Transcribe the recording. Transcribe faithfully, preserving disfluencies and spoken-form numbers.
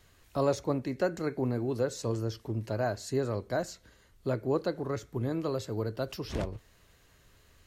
A les quantitats reconegudes se'ls descomptarà, si és el cas, la quota corresponent de la Seguretat Social.